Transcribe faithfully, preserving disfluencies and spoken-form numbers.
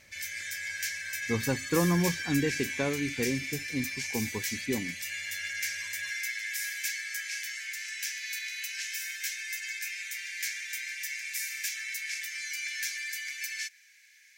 Los astrónomos han detectado diferencias en su composición.